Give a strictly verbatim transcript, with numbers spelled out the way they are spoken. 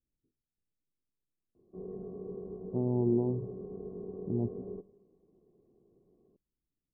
آه والله.